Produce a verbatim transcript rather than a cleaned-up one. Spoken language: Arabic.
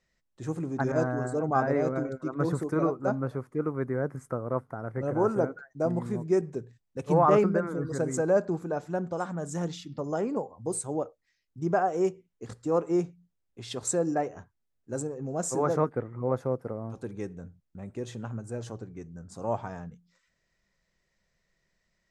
تشوف له انا فيديوهات وهزاره مع انا ايوه بناته أيوة. والتيك لما توكس شفت له والكلام ده. لما شفت له فيديوهات استغربت على ما انا فكره، بقول عشان انا لك دمه يعني خفيف هو جدا. هو لكن على طول دايما دايما في بيبقى شرير. المسلسلات وفي الافلام طلع احمد زاهر الش- مطلعينه. بص هو دي بقى ايه اختيار ايه الشخصيه اللايقه. لازم الممثل هو ده شاطر هو شاطر اه. شاطر جدا. ما انكرش ان احمد زاهر شاطر جدا صراحه يعني.